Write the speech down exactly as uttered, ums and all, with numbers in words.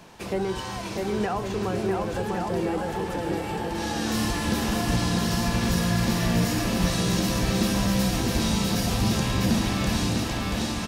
Kenn ich, kenn ich mir auch schon mal, mir auch schon mal